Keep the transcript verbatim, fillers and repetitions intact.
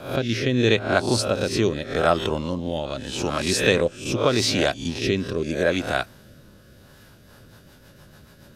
fa discendere la constatazione, peraltro non nuova nel suo magistero, su quale sia il centro di gravità